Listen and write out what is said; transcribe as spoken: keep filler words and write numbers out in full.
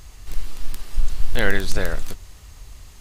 There it is there. The